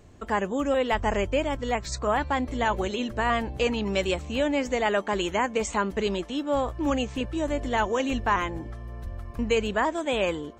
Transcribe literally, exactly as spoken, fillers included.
Carburo en la carretera Tlaxcoapan-Tlahuelilpan, en inmediaciones de la localidad de San Primitivo, municipio de Tlahuelilpan. Derivado de él.